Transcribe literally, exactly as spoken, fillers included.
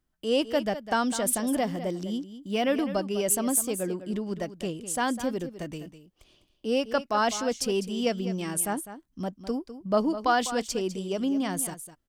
ಏಕ ದತ್ತಾಂಶ ಸಂಗ್ರಹದಲ್ಲಿ ಎರಡು ಬಗೆಯ ಸಮಸ್ಯೆಗಳು ಇರುವುದಕ್ಕೆ ಸಾಧ್ಯವಿರುತ್ತದೆ: ಏಕ ಪಾರ್ಶ್ವಛೇದೀಯ ವಿನ್ಯಾಸ ಮತ್ತು ಬಹು ಪಾರ್ಶ್ವಛೇದೀಯ ವಿನ್ಯಾಸ.